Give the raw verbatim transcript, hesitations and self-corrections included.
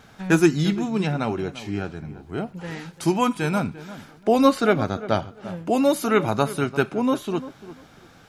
그래서 이 부분이 하나 우리가 주의해야 되는 거고요. 네. 두 번째는 보너스를 받았다. 네. 보너스를 받았을 때 보너스로